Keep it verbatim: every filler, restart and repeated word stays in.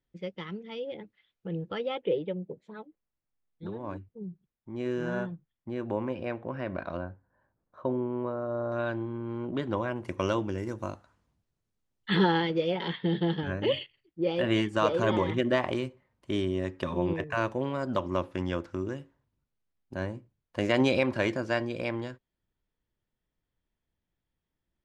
sẽ cảm thấy mình có giá trị trong cuộc sống Đúng đó. rồi. Ừ. Như À, như bố mẹ em cũng hay bảo là không ờ, biết nấu ăn thì còn lâu mới lấy được vợ. à vậy à. Đấy. Tại vậy vì giờ vậy thời buổi là hiện đại ấy, thì kiểu người ừ, ta cũng độc lập về nhiều thứ ấy. Đấy. Thành ra như em thấy, thật ra như em nhá,